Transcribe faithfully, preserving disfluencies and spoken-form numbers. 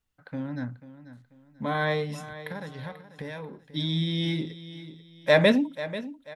Bacana. Mas, cara, de rapel. E é mesmo? É mesmo?